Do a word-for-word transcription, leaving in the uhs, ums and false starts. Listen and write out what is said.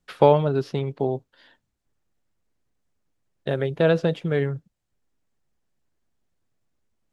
formas, assim, pô, é bem interessante mesmo.